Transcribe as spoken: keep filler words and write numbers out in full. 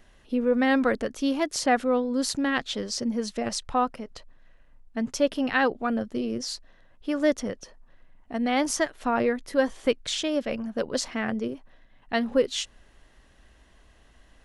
He remembered that he had several loose matches in his vest pocket, and taking out one of these, he lit it, and then set fire to a thick shaving that was handy, and which